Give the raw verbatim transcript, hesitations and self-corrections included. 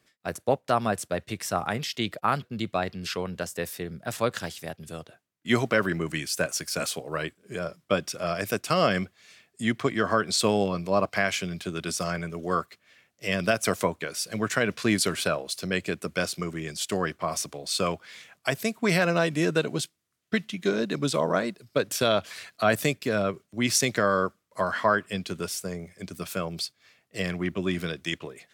Als Bob damals bei Pixar einstieg, ahnten die beiden schon, dass der Film erfolgreich werden würde. You hope every movie is that successful, right? Yeah. But uh, at the time, you put your heart and soul and a lot of passion into the design and the work, and that's our focus. And we're trying to please ourselves to make it the best movie and story possible. So I think we had an idea that it was pretty good. It was all right. But uh, I think uh, we sink our, our heart into this thing, into the films, and we believe in it deeply.